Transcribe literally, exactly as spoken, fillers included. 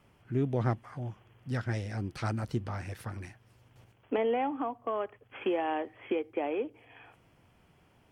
หรือบ่รับเอาอยากให้อันท่านอธิบายให้ฟังแหน่แม่นแล้วเฮาก็เสียเสียใจ